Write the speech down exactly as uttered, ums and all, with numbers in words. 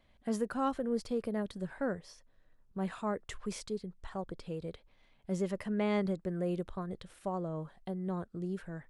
As the coffin was taken out to the hearth, my heart twisted and palpitated, as if a command had been laid upon it to follow and not leave her.